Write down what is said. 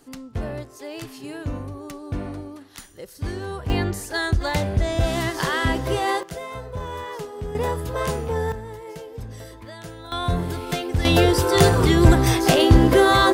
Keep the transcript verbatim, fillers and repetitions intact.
Birds they flew, they flew in sunlight there. I get them out of my mind. Then all the things I used to do ain't gone.